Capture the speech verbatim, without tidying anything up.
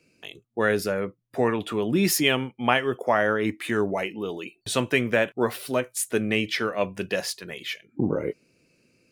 whereas a portal to Elysium might require a pure white lily, something that reflects the nature of the destination. Right.